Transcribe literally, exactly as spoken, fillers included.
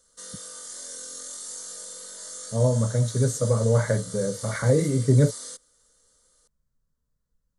اه، ما كانش لسه بقى الواحد فحقيقي في نفس.